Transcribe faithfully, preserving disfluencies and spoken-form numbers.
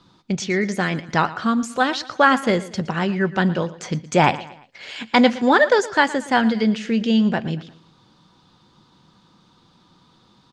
interiordesign.com slash classes to buy your bundle today. And if one of those classes sounded intriguing, but maybe